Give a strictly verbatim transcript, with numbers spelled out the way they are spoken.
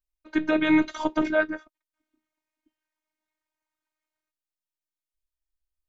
تبدأ بأن أنت تخطط لأهدافك.